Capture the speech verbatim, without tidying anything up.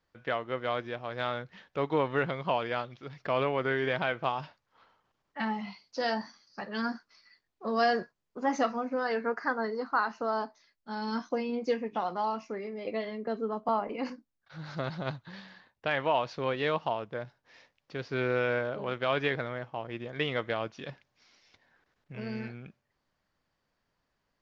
表哥表姐好像都过得不是很好的样子，搞得我都有点害怕。哎，这反正我我在小红书上有时候看到一句话说，嗯、婚姻就是找到属于每个人各自的报应。但也不好说，也有好的，就是我的对，表姐可能会好一点，另一个表姐，嗯，嗯，